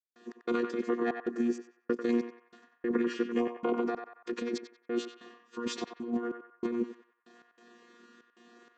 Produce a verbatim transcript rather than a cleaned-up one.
And I take for granted these things. Everybody should know that the case is first time more than